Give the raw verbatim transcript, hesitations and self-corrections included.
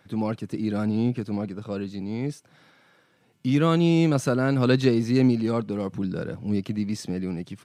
تو مارکت ایرانی که تو مارکت خارجی نیست. ایرانی مثلا حالا جایزه میلیارد دلار پول داره، اون یکی دویست میلیون، یکی